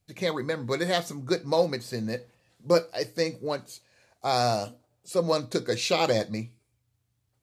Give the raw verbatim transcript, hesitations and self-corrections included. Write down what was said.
I can't remember, but it has some good moments in it. But I think once uh, someone took a shot at me,